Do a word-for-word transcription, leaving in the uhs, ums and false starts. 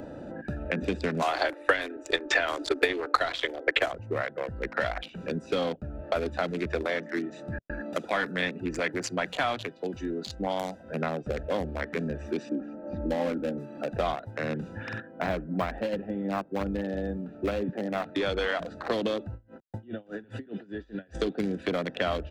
and sister-in-law had friends in town, so they were crashing on the couch where I normally crash. And so by the time we get to Landry's apartment, he's like, this is my couch. I told you it was small. And I was like, oh my goodness, this is smaller than I thought. And I have my head hanging off one end, legs hanging off the other. I was curled up, you know, in a fetal position. I still couldn't even fit on the couch.